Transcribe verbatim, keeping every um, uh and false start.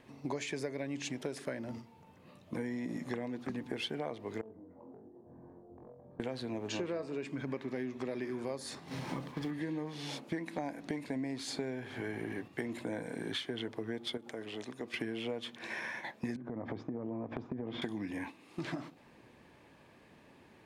goście zagraniczni, to jest fajne. No i gramy tu nie pierwszy raz, bo gramy razy nawet. Trzy może. razy żeśmy chyba tutaj już grali u was. A po drugie, no piękna, piękne miejsce, piękne, świeże powietrze, także tylko przyjeżdżać, nie tylko na festiwal, ale na festiwal szczególnie.